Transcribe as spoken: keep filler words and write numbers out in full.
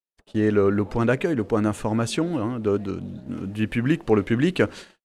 qui est le, le point d'accueil, le point d'information hein, de, de, du public pour le public.